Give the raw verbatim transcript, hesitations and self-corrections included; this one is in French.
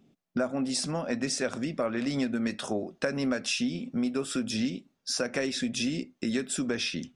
L'arrondissement est desservi par les lignes de métro Tanimachi, Midosuji, Sakaisuji et Yotsubashi.